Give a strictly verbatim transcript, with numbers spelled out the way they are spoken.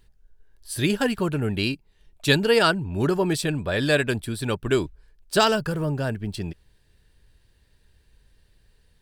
శ్రీహరికోట నుండి చంద్రయాన్ మూడవ మిషన్ బయలుదేరటం చూసినప్పుడు చాలా గర్వంగా అనిపించింది.